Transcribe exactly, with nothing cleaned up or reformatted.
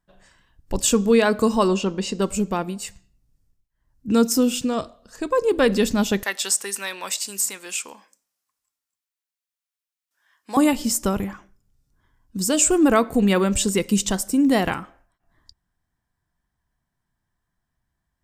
Potrzebuję alkoholu, żeby się dobrze bawić. No cóż, no, chyba nie będziesz narzekać, że z tej znajomości nic nie wyszło. Moja historia. W zeszłym roku miałem przez jakiś czas Tindera.